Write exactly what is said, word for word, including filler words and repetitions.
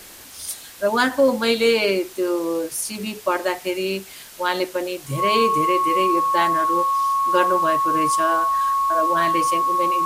र उहाँको मैले त्यो सिभी पढ्दाखेरि उहाँले पनि धेरै धेरै धेरै योगदानहरू गर्नुभएको रहेछ र उहाँले चाहिँ वुमेन